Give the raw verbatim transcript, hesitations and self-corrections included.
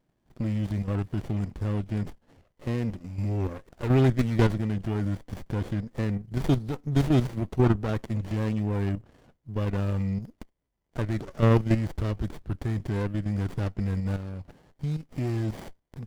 using artificial intelligence, and more. I really think you guys are going to enjoy this discussion, and this was this was recorded back in January, but um, I think all of these topics pertain to everything that's happening now. He is